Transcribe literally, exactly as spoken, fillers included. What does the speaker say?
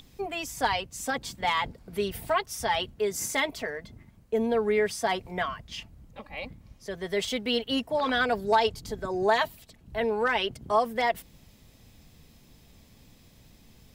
these sights such that the front sight is centered in the rear sight notch. Okay. So that there should be an equal amount of light to the left and right of that